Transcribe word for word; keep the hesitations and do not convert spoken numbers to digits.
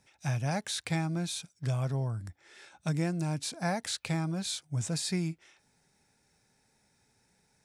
at axe camus dot org. Again, that's axcamus with a C